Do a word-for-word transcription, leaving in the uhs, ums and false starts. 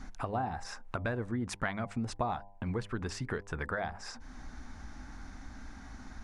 Alas, a bed of reeds sprang up from the spot and whispered the secret to the grass.